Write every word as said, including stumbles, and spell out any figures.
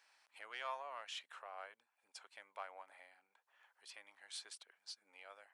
"Here we all are," she cried, and took him by one hand, retaining her sister's in the other.